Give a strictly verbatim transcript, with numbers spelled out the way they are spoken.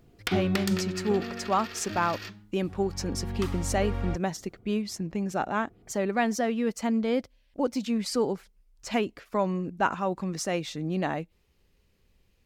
came in to talk to us about the importance of keeping safe and domestic abuse and things like that. So Lorenzo, you attended. What did you sort of take from that whole conversation, you know?